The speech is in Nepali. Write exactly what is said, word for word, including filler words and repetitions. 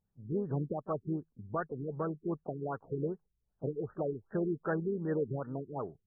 दुई घण्टापछि बट लेबलको तल्ला खोले र उसलाई फेरि कहिल्यै मेरो घर नआऊ